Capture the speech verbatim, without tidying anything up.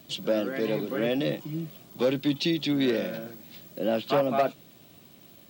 It's bad, bit of it, Randy. Bon appetit to you. And I was telling about